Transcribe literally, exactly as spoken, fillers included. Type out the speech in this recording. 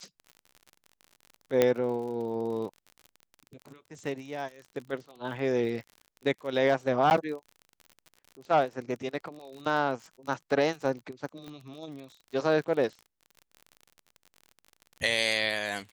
pero yo creo que sería este personaje de, de Colegas de Barrio. Tú sabes, el que tiene como unas, unas trenzas, el que usa como unos moños. ¿Ya sabes cuál es? Eh,